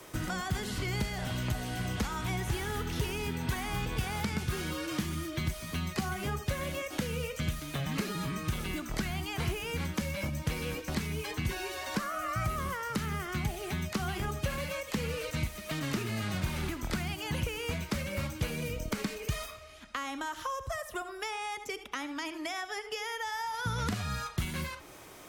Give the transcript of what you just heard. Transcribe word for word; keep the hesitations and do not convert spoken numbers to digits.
I'm a hopeless romantic, I might never get